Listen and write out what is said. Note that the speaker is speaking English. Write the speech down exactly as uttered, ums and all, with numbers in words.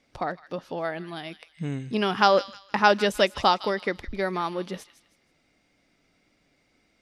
park before, and like hmm. you know how how just like clockwork your your mom would just